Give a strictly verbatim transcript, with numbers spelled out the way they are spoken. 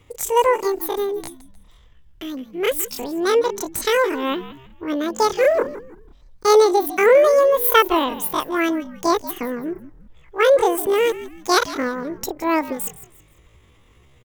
Each little incident I must remember to tell her when I get home. And it is only in the suburbs that one gets home. One does not get home to Grosvenor